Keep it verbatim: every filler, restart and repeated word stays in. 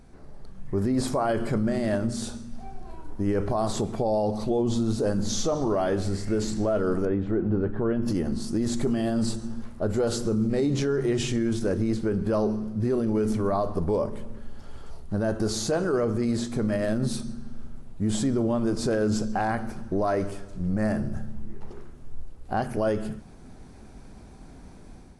With these five commands, the Apostle Paul closes and summarizes this letter that he's written to the Corinthians. These commands address the major issues that he's been dealt, dealing with throughout the book. And at the center of these commands, you see the one that says, act like men. Act like